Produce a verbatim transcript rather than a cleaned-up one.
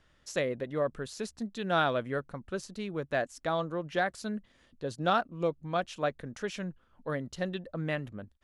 Say that your persistent denial of your complicity with that scoundrel Jackson does not look much like contrition or intended amendment.